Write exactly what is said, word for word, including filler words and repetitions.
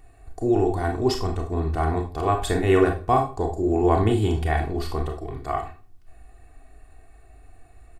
kuuluuko hän uskontokuntaan, mutta lapsen ei ole pakko kuulua mihinkään uskontokuntaan.